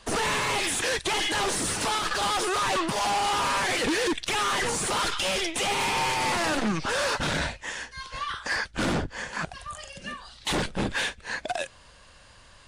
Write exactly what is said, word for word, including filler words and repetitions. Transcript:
Pigs! Get the fuck off my board! God fucking damn!